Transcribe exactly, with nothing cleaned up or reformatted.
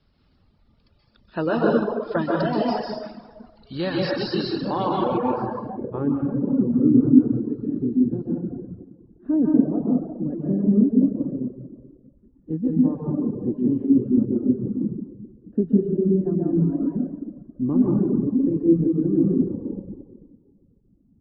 Hello, front desk. Yes, this is Bob. I'm Hi, Bob. What can I do for you? Is it possible to change the weather? Could you please tell me mine? Mine is facing the swimming pool.